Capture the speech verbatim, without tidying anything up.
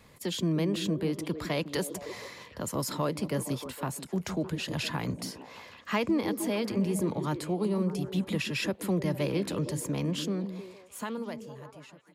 Menschenbild geprägt ist, das aus heutiger Sicht fast utopisch erscheint. Haydn erzählt in diesem Oratorium die biblische Schöpfung der Welt und des Menschen. Simon Rattle hat die Schöpfung